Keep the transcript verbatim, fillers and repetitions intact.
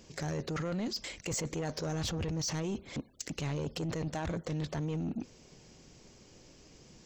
de turrones, que se tira toda la sobremesa ahí, que hay que intentar tener también